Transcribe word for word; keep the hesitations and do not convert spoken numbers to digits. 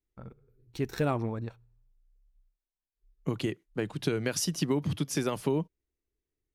euh, qui est très large, on va dire. Ok, bah écoute, euh, merci Thibaut pour toutes ces infos.